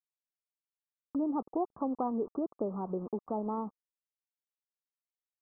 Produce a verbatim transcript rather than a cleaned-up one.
Liên Hợp Quốc thông qua nghị quyết về hòa bình Ukraine.